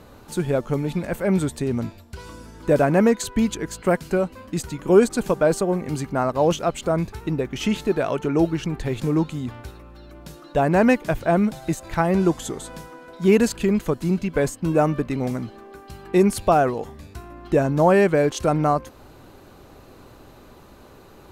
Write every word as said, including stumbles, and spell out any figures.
zu herkömmlichen F M-Systemen. Der Dynamic Speech Extractor ist die größte Verbesserung im Signalrauschabstand in der Geschichte der audiologischen Technologie. Dynamic F M ist kein Luxus. Jedes Kind verdient die besten Lernbedingungen. Inspiro, der neue Weltstandard